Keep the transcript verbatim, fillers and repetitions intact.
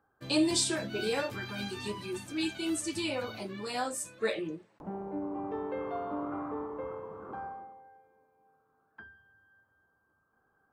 In this short video, we're going to give you three things to do in Wales, Britain.